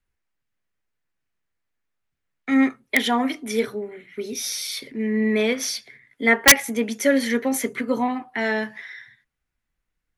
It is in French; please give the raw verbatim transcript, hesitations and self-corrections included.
Mmh, j'ai envie de dire oui, mais l'impact des Beatles, je pense, est plus grand, heu